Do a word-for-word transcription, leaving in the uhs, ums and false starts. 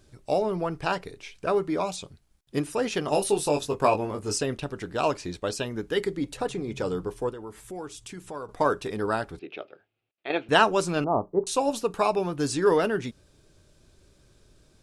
all in one package. That would be awesome. Inflation also solves the problem of the same temperature galaxies by saying that they could be touching each other before they were forced too far apart to interact with each other. And if that wasn't enough, it solves the problem of the zero energy